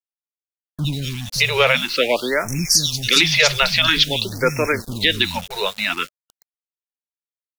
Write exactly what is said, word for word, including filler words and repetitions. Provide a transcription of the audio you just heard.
Hirugarren ezaugarria, galiziar nazionalismotik datorren jende kopuru handia da.